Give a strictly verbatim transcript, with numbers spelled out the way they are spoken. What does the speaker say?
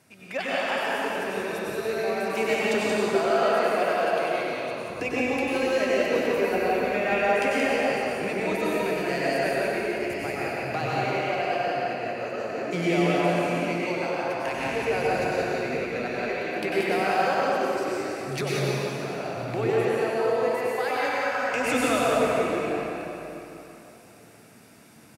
Tiene muchos resultados para que tengo un poquito de interés porque es la primera vez que me puse a imaginar a Spider-Man para y ahora sí tengo la aquí está la de la cara que me estaba yo voy a hacer la voz de Spider-Man en su nueva